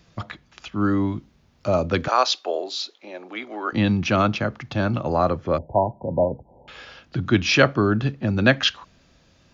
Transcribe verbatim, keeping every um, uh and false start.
through uh, the Gospels, and we were in John chapter ten, a lot of uh, talk about the Good Shepherd, and the next